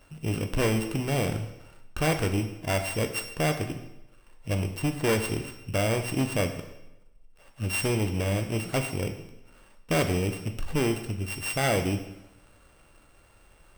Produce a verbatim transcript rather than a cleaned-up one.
is opposed to man. Property offsets property, and the two forces balance each other as soon as man is isolated, that is, opposed to the society